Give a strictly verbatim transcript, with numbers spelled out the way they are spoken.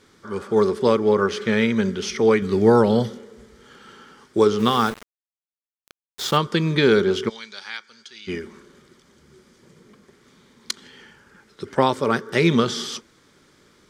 before the floodwaters came and destroyed the world was not something good is going to happen to you. The prophet Amos